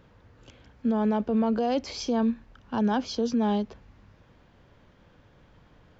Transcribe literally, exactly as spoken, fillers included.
но она помогает всем она все знает